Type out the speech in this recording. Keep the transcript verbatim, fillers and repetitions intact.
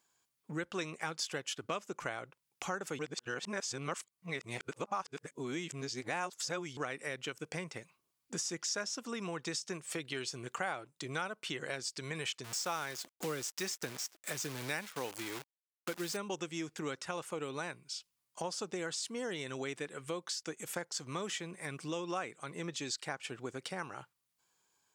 Rippling outstretched above the crowd, part of a right edge of the painting. The successively more distant figures in the crowd do not appear as diminished in size or as distanced as in a natural view, but resemble the view through a telephoto lens. Also, they are smeary in a way that evokes the effects of motion and low light on images captured with a camera.